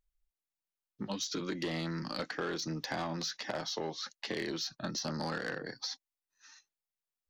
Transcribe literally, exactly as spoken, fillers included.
Most of the game occurs in towns, castles, caves, and similar areas.